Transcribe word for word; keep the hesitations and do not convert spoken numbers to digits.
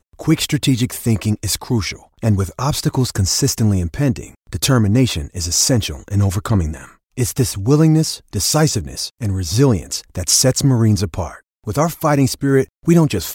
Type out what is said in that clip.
Quick strategic thinking is crucial, and with obstacles consistently impending, determination is essential in overcoming them. It's this willingness, decisiveness, and resilience that sets Marines apart. With our fighting spirit, we don't just